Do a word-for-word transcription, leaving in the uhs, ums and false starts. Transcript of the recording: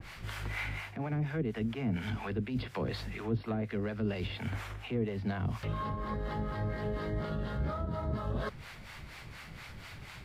And when I heard it again with the Beach Boys, it was like a revelation. Here it is now.